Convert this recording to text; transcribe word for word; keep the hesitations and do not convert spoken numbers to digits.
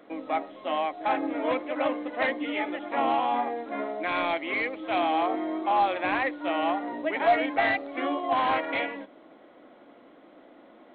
Bucksaw cottonwood to roast the turkey in the straw. Now if you saw all that I saw, we'd hurry back to Arkansas.